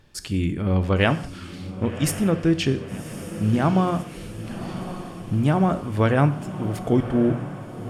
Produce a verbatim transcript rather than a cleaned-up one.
ски а, вариант. Но истината е, че няма, няма вариант, в който